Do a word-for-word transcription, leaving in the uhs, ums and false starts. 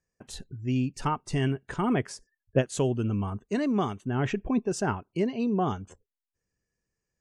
the top ten comics that sold in the month. In a month, now I should point this out, in a month,